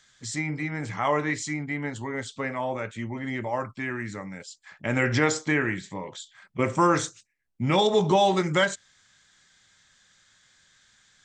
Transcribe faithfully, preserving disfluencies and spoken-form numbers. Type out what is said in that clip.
seeing demons? How are they seeing demons? We're going to explain all that to you. We're going to give our theories on this. And they're just theories, folks. But first, Noble Gold Investment.